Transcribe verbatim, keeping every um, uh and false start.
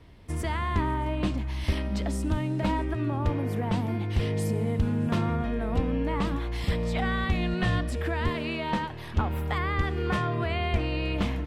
Side, just knowing that the moment's right. Sitting all alone now, trying not to cry out. I'll find my way.